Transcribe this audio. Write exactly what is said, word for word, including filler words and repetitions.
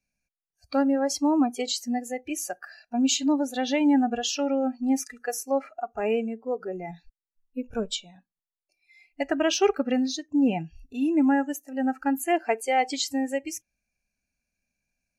В томе восьмом отечественных записок помещено возражение на брошюру «Несколько слов о поэме Гоголя» и прочее. Эта брошюрка принадлежит мне, и имя мое выставлено в конце, хотя отечественные записки